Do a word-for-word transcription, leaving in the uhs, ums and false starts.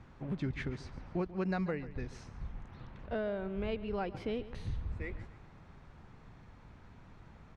What would you choose? What what number is this? Uh, maybe like six. Six?